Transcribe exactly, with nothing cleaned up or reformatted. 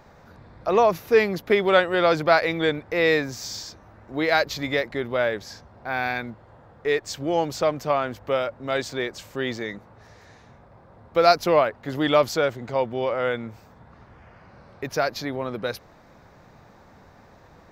A lot of things people don't realise about England is we actually get good waves, and it's warm sometimes, but mostly it's freezing. But that's all right, because we love surfing cold water, and it's actually one of the best